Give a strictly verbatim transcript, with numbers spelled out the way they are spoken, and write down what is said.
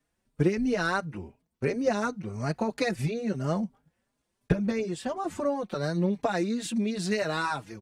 premiado, premiado, não é qualquer vinho, não. Também isso é uma afronta, né? Num país miserável,